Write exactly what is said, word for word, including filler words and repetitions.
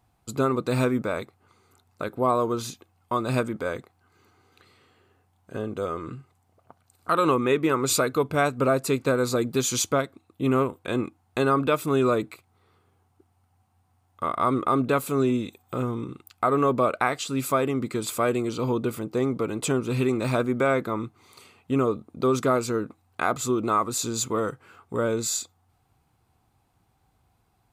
was done with the heavy bag, like while I was on the heavy bag. And um, I don't know, maybe I'm a psychopath, but I take that as like disrespect, you know. And and I'm definitely like, I'm I'm definitely um, I don't know about actually fighting, because fighting is a whole different thing. But in terms of hitting the heavy bag, I'm, you know, those guys are absolute novices. Where whereas